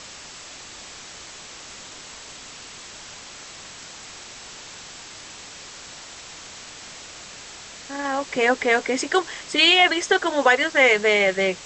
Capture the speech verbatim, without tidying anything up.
Ah, ok, ok, ok. Sí, como, sí he visto como varios de, de, de